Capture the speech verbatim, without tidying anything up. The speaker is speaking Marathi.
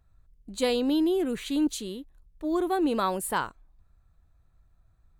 जैमिनी ऋषींची पूर्वमीमांसा.